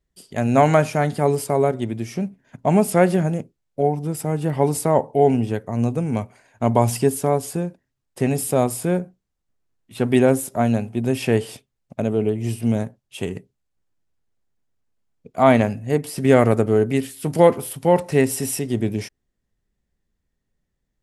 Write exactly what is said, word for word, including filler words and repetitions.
Yani normal şu anki halı sahalar gibi düşün. Ama sadece hani orada sadece halı saha olmayacak, anladın mı? Ha, basket sahası, tenis sahası, işte biraz aynen bir de şey, hani böyle yüzme şeyi. Aynen hepsi bir arada, böyle bir spor spor tesisi gibi düşün.